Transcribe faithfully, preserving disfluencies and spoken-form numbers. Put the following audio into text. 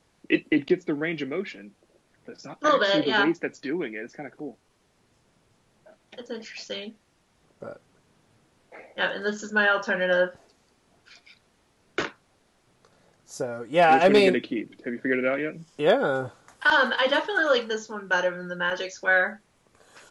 it, it gets the range of motion. But it's not actually bit, the yeah. waist that's doing it. It's kind of cool. That's interesting. But yeah, and this is my alternative. So yeah, I mean, get a keep. Have you figured it out yet? Yeah. Um, I definitely like this one better than the Magic Square.